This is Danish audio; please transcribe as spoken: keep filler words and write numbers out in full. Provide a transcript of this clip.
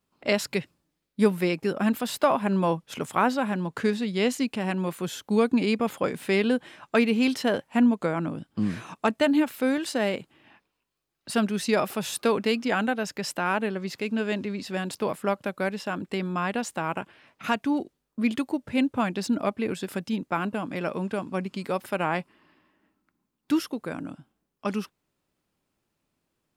Aske jo vækket, og han forstår, at han må slå fra sig, han må kysse Jessica, han må få skurken Eberfrø fældet, og i det hele taget, han må gøre noget. Mm. Og den her følelse af, som du siger, at forstå, det er ikke de andre, der skal starte, eller vi skal ikke nødvendigvis være en stor flok, der gør det sammen, det er mig, der starter. Har du, vil du kunne pinpointe sådan en oplevelse fra din barndom eller ungdom, hvor det gik op for dig, du skulle gøre noget, og du